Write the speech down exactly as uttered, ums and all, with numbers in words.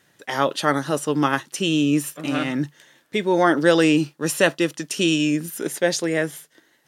out trying to hustle my teas, uh-huh. and people weren't really receptive to teas, especially as